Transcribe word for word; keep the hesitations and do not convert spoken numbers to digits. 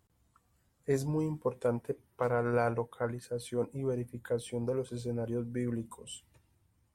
Es muy importante para la localización y verificación de los escenarios bíblicos.